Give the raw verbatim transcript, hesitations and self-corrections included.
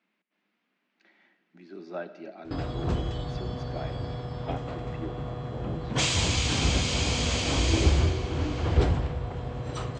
Wieso seid ihr alle so meditationsgeil? fragte Fiona Rose.